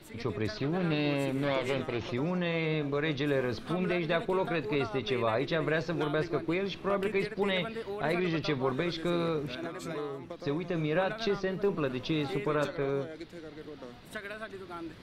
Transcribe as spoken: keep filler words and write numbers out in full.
Nici o presiune, noi avem presiune, regele răspunde, aici de acolo cred că este ceva. Aici vrea să vorbească cu el și probabil că îi spune, ai grijă ce vorbești, că se uită mirat ce se întâmplă, de ce e supărat.